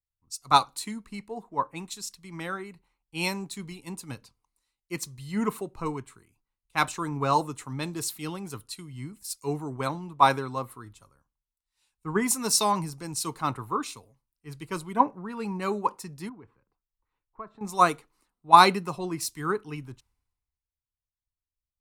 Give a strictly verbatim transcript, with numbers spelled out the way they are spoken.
about two people who are anxious to be married and to be intimate. It's beautiful poetry, capturing well the tremendous feelings of two youths overwhelmed by their love for each other. The reason the song has been so controversial is because we don't really know what to do with it. Questions like, why did the Holy Spirit lead the